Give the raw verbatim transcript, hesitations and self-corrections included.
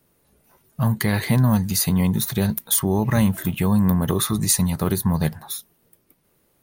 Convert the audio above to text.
Aunque ajeno al diseño industrial, su obra influyó en numerosos diseñadores modernos.